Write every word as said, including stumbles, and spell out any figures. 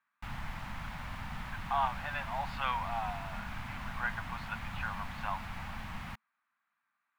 Um, and then also, uh, McGregor posted a picture of himself